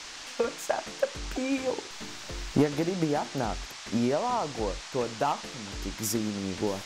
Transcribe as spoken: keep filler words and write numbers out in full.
What's up the peel? Ja gribi atnākt ielāgo to datuma tik zīmīgo.